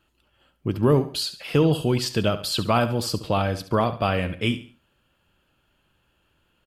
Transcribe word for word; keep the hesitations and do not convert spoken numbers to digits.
With ropes, Hill hoisted up survival supplies brought by an eight